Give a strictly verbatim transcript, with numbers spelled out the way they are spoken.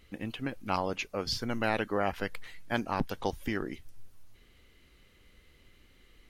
an intimate knowledge of cinematographic and optical theory.